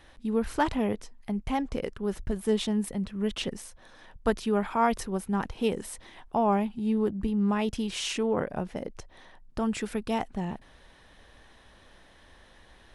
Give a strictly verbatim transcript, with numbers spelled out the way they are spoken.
You were flattered and tempted with positions and riches, but your heart was not his, or you would be mighty sure of it. Don't you forget that.